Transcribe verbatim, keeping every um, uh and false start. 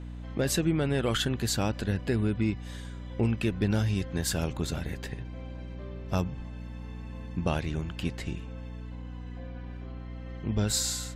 वैसे भी मैंने रोशन के साथ रहते हुए भी उनके बिना ही इतने साल गुजारे थे। अब बारी उनकी थी। बस